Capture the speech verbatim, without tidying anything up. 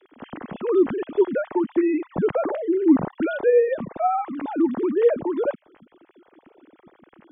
Sur le vaisseau d'à côté, le ballon rouge, la mer, pas mal opposé à cause de la